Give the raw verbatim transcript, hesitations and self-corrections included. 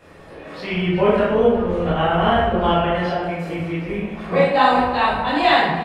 Si Boy Tato, nung nakaraan, lumaban niya sa aking T V three. Wait lang, wait lang. Ano yan?